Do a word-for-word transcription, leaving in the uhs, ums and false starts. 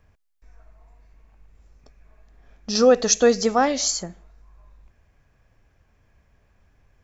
джой ты что издеваешься